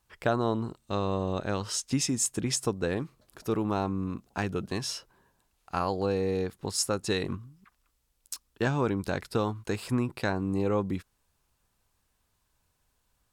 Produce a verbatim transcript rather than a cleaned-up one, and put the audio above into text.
Canon uh, E O S tisíctristo D, ktorú mám aj dodnes, ale v podstate ja hovorím takto, technika nerobí